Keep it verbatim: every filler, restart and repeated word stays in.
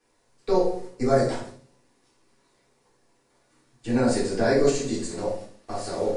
と言われた。じゅうなな節、第五手術の朝を